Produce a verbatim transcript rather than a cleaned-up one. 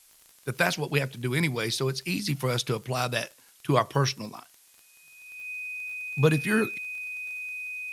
that that's what we have to do anyway. So it's easy for us to apply that to our personal life. But if you're